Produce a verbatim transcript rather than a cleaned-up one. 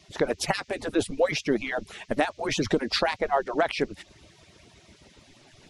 It's going to tap into this moisture here, and that moisture is going to track in our direction.